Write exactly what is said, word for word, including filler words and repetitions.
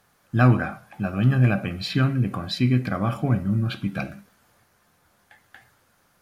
Laura, la dueña de la pensión le consigue trabajo en un hospital.